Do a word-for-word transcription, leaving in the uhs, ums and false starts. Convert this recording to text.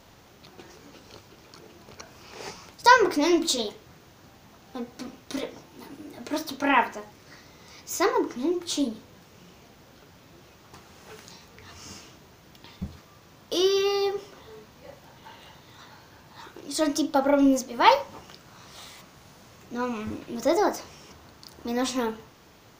Самый обыкновенный чай. Просто правда. Самый обыкновенный чай. И что типа попробуй не сбивай. Но вот это вот мне нужно